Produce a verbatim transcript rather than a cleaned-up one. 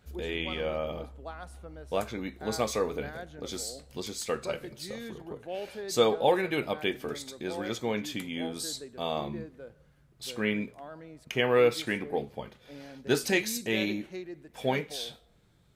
a uh, well actually we, let's not start with anything. Let's just let's just start typing stuff real quick. So all we're going to do an update first is we're just going to use um, screen camera screen to world point. This takes a point